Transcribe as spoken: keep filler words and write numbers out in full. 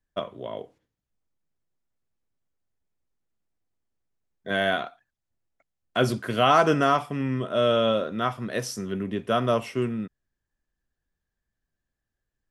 Ah, wow. Ja, ja. Also gerade nach dem, äh, nach dem Essen, wenn du dir dann da schön